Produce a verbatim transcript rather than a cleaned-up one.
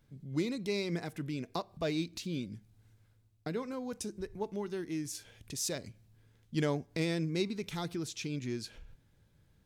win a game after being up by eighteen. I don't know what to, what more there is to say, you know, and maybe the calculus changes